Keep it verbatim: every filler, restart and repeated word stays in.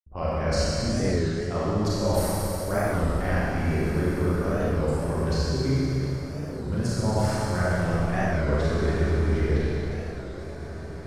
Podcast Tuesday, albums golf, Raglan at the Great Bird Island Golf Course, Mississippi, Women's Golf, Raglan at the Western